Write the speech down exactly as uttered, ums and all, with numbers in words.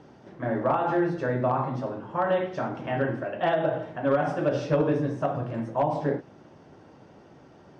Mary Rogers, Jerry Bach and Sheldon Harnick, John Kander and Fred Ebb, and the rest of us show business supplicants all stripped